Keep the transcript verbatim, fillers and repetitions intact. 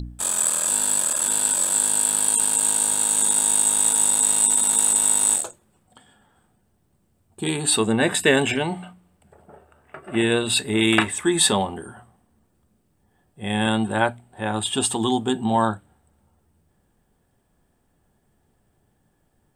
Okay, so the next engine is a three-cylinder, and that has just a little bit more